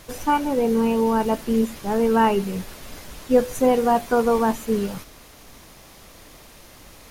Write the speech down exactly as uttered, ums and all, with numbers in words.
Sale de nuevo a la pista de baile y observa todo vacío.